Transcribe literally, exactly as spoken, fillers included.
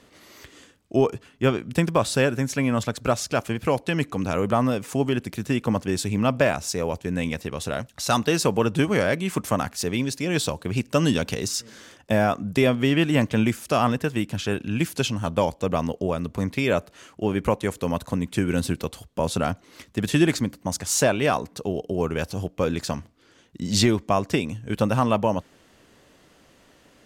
Och jag tänkte bara säga, jag tänkte slänga in någon slags brasklapp, för vi pratar ju mycket om det här och ibland får vi lite kritik om att vi är så himla bäsiga och att vi är negativa och sådär. Samtidigt så, både du och jag äger ju fortfarande aktier, vi investerar ju i saker, vi hittar nya case. Eh, det vi vill egentligen lyfta, anledningen till att vi kanske lyfter sådana här data ibland och, och ändå poängterat, och vi pratar ju ofta om att konjunkturen ser ut att hoppa och sådär. Det betyder liksom inte att man ska sälja allt och, och du vet, hoppa liksom, ge upp allting, utan det handlar bara om att